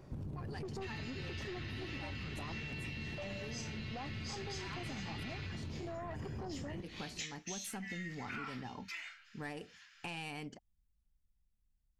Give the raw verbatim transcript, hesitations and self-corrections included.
혹시 전기 출력해주시면 What something you doesn't know? Friendly question like, what's something you want me to know, right? And